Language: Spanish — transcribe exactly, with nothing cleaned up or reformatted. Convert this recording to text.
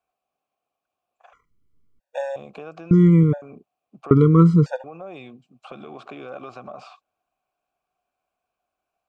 eh, que no tiene problemas hacia alguno y pues le busca ayudar a los demás.